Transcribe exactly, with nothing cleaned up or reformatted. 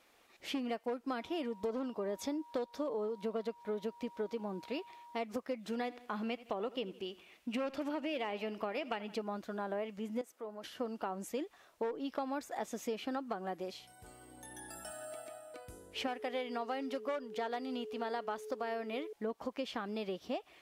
Singra court মাঠে এর উদ্বোধন করেছেন তথ্য ও যোগাযোগ প্রযুক্তি প্রতিমন্ত্রী অ্যাডভোকেট জুনায়েদ আহমেদ পলক এমপি। যৌথভাবে এর আয়োজন করে বাণিজ্য মন্ত্রণালয়ের business promotion council O e commerce association of Bangladesh. সরকারের নবায়নযোগ্য জ্বালানি নীতিমালা বাস্তবায়নের লক্ষ্যকে সামনে রেখে